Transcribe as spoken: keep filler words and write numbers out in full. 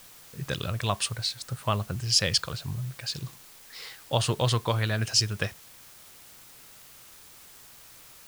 itselle ainakin lapsuudessa, jos toi Final Fantasy seitsemän oli semmoinen, mikä silloin osu, osu kohdille, ja nythän siitä tehtiin